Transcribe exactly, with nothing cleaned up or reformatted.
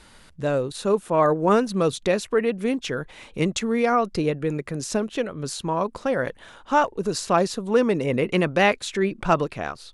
Though, so far, one's most desperate adventure into reality had been the consumption of a small claret, hot with a slice of lemon in it, in a backstreet public house.